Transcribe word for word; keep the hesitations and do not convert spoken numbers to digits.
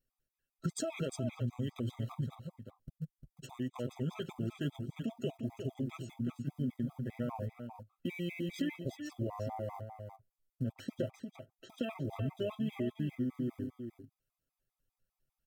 그쵸? 저는 감사합니다. 저희가 전세도 올 때도 이렇게 없고 느끼긴 한데요. 이 실수와 투자, 투자, 투자 완전히